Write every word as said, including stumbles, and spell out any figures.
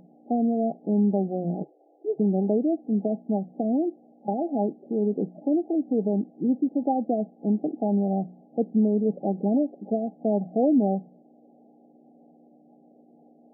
formula in the world. Using the latest intestinal science, By Heart created a clinically proven, easy-to-digest infant formula that's made with organic grass-fed whole milk